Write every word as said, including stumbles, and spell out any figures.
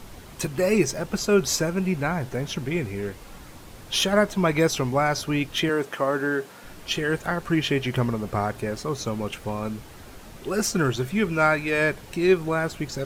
Today is episode seventy-nine. Thanks for being here. Shout out to my guests from last week, Cherith Carter. Cherith, I appreciate you coming on the podcast. That was so much fun. Listeners, if you have not yet, give last week's